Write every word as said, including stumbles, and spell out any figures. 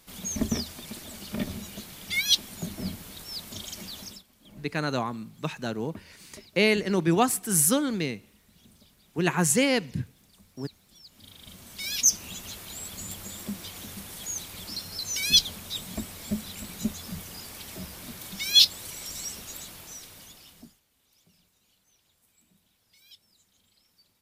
بكندا وعم بحضره، قال انه بوسط الظلمه والعذاب و...